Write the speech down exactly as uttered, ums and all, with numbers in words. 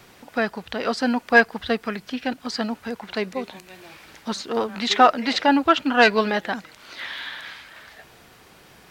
po e kuptoj, ose nuk po e kuptoj politikën, ose nuk po e kuptoj botën. Ose diçka diçka nuk është në rregull me ta.